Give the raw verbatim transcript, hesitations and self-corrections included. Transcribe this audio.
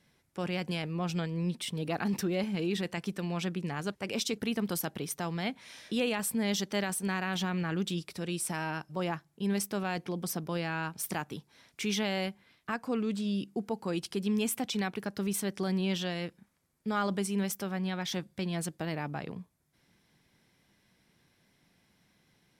poriadne možno nič negarantuje, hej, že takýto môže byť názor. Tak ešte pri tomto sa pristavme. Je jasné, že teraz narážam na ľudí, ktorí sa boja investovať, lebo sa boja straty. Čiže ako ľudí upokojiť, keď im nestačí napríklad to vysvetlenie, že no ale bez investovania vaše peniaze prerábajú.